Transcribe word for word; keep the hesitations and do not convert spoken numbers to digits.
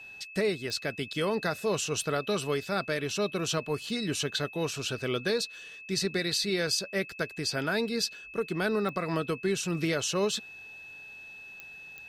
στέγες κατοικιών, καθώς ο στρατός βοηθά περισσότερους από χίλιους εξακόσιους εθελοντές της υπηρεσίας έκτακτης ανάγκης προκειμένου να πραγματοποιήσουν διασώσεις